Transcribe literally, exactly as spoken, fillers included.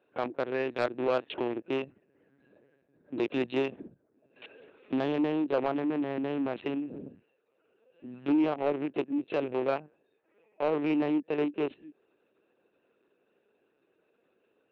काम कर रहे हैं, घर द्वार छोड़ के। देख लीजिए, नए नए जमाने में नए नए मशीन, दुनिया और भी टेक्निकल होगा, और भी नई तरीके से